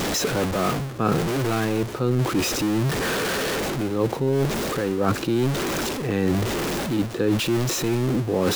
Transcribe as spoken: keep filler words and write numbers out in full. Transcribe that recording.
is about Malai Peng Christine, Miloko Prairaki, and Inderjit Singh was